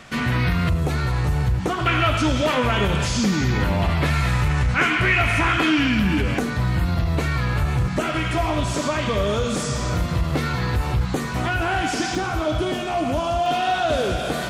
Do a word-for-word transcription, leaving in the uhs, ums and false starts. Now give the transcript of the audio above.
Tu water right on through and be the family that we call the survivors. And hey, Chicago, do you know what?